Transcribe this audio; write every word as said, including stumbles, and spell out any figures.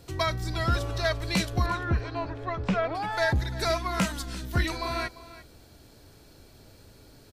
Boxing nerds with Japanese words written on the front side and the back of the covers. For your mind.